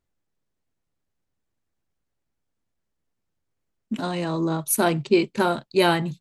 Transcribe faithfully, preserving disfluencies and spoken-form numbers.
Ay Allah'ım, sanki ta yani